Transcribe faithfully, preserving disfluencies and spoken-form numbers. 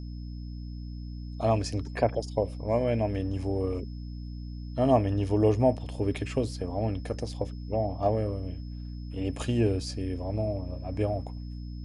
Ah non, mais c'est une catastrophe. Ouais, ouais, non, mais niveau, euh, non, non, mais niveau logement, pour trouver quelque chose, c'est vraiment une catastrophe. Vraiment, ah ouais, ouais, ouais. Et les prix, euh, c'est vraiment euh, aberrant, quoi.